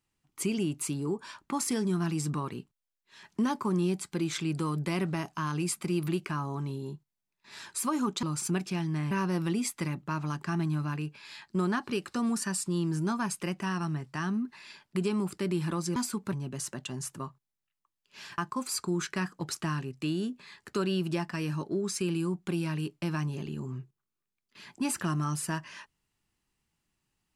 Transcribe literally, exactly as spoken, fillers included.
Cilíciu posilňovali zbory. Nakoniec prišli do Derbe a Lystry v Likaónii. Svojho čelo smrteľné práve v Lystre Pavla kameňovali, no napriek tomu sa s ním znova stretávame tam, kde mu vtedy hrozilo super nebezpečenstvo. Ako v skúškach obstáli tí, ktorí vďaka jeho úsiliu prijali evanjelium. Nesklamal sa,